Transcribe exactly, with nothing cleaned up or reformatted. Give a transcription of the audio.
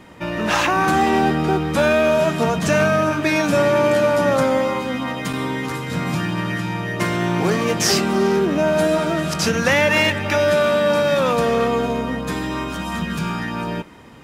High up above or down below, when you're too in love to let it go.